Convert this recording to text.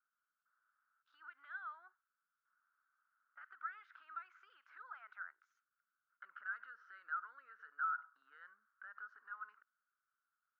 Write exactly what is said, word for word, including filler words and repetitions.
he would know that the British came by sea, two lanterns. And can I just say, not only is it not Ian that doesn't know anything,